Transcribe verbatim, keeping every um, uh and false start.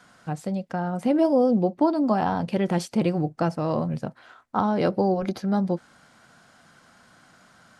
봤으니까 세 명은 못 보는 거야. 걔를 다시 데리고 못 가서. 그래서 아, 여보, 우리 둘만 보